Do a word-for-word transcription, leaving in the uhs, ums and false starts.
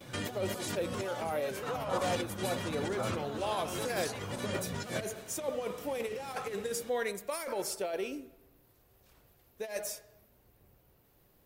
Supposed to stay clear. All right, well, that is what the original law said. But as someone pointed out in this morning's Bible study, that